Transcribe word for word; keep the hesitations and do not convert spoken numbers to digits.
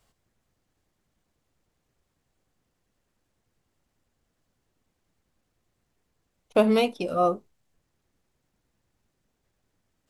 فهماكي اه.